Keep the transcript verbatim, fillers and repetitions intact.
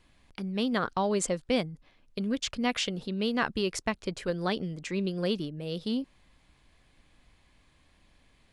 and may not always have been, in which connection he may not be expected to enlighten the dreaming lady, may he?